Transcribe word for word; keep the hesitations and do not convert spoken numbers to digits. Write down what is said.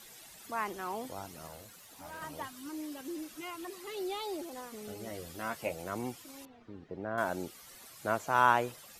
หวานเอาหวานเอาดำมันดำเนี่ยมันให้ใหญ่ขนาดให้ใหญ่หน้าแข็งน้ำเป็นหน้าอันหน้าทราย